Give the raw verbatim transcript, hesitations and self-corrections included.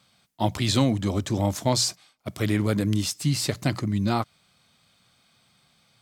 En prison ou de retour en France, après les lois d'amnistie, certains communards